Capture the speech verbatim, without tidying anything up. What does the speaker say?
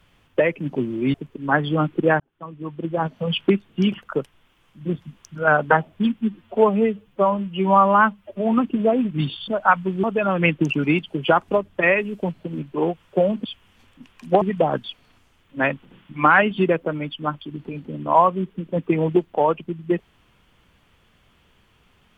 técnico jurídico, mas de uma criação de obrigação específica do, da, da simples correção de uma lacuna que já existe. O ordenamento jurídico já protege o consumidor contra novidades, né? Mais diretamente no artigo trinta e nove e cinquenta e um do Código de Defesa